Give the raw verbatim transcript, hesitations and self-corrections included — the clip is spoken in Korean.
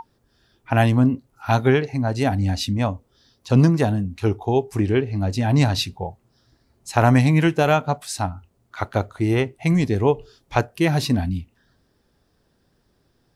하나님은 악을 행하지 아니하시며 전능자는 결코 불의를 행하지 아니하시고 사람의 행위를 따라 갚으사 각각 그의 행위대로 받게 하시나니